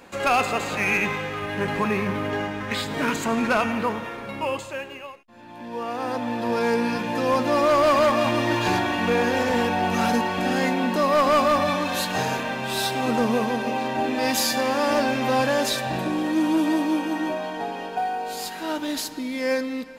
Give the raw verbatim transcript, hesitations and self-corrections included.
Estás así, Eponi, estás sangrando, oh Señor. Cuando el dolor me parta en dos, solo me salvarás tú. Sabes bien